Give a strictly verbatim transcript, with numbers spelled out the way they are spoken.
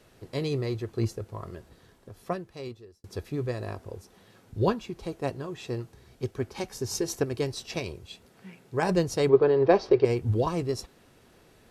in any major police department, the front page is, it's a few bad apples. Once you take that notion, it protects the system against change. Right. Rather than say, we're going to investigate why this